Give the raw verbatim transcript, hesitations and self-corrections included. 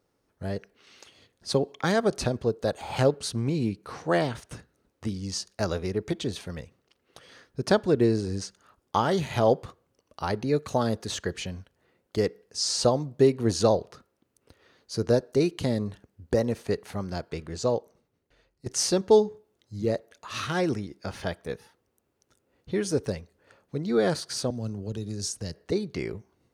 right? So I have a template that helps me craft these elevator pitches for me. The template is, is I help ideal client description get some big result so that they can benefit from that big result. It's simple, yet highly effective. Here's the thing. When you ask someone what it is that they do,